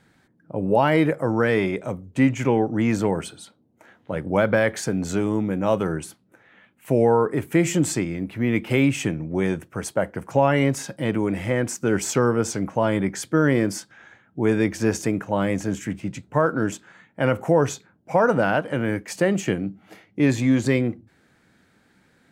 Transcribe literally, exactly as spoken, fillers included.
A wide array of digital resources like WebEx and Zoom and others for efficiency in communication with prospective clients and to enhance their service and client experience with existing clients and strategic partners. And of course, part of that and an extension is using